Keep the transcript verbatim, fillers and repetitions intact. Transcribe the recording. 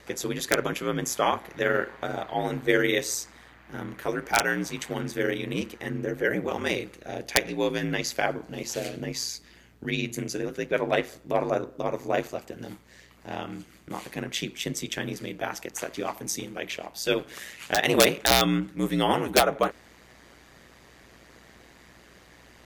Okay, so we just got a bunch of them in stock. They're uh, all in various um, color patterns. Each one's very unique, and they're very well made, uh, tightly woven, nice fabric, nice, uh, nice reeds, and so they look like they've got a life, lot of, lot of life left in them. Um, not the kind of cheap, chintzy Chinese-made baskets that you often see in bike shops. So, uh, anyway, um, moving on, we've got a bunch.